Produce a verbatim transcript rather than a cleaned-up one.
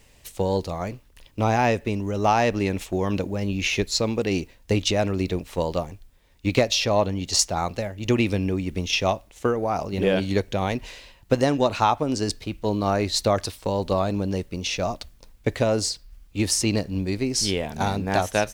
fall down. Now, I have been reliably informed that when you shoot somebody, they generally don't fall down. You get shot and you just stand there. You don't even know you've been shot for a while. You know, yeah. You look down. But then what happens is people now start to fall down when they've been shot because you've seen it in movies. Yeah, man, and that's, that's